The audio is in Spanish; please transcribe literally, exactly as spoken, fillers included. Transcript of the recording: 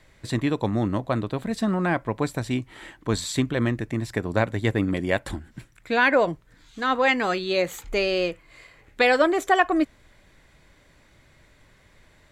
sentido común, ¿no? Cuando te ofrecen una propuesta así, pues simplemente tienes que dudar de ella de inmediato. Claro. No, bueno, y este... ¿Pero dónde está la comisión?